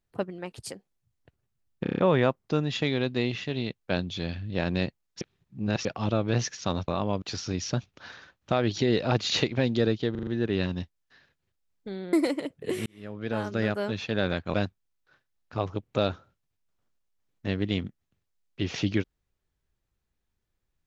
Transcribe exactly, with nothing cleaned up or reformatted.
yapabilmek için. E, o yaptığın işe göre değişir y- bence. Yani nasıl arabesk sanatı ama açısıysan tabii ki acı çekmen gerekebilir yani. Hmm. E, o biraz da yaptığın Anladım. şeyle alakalı. Ben kalkıp da ne bileyim bir figür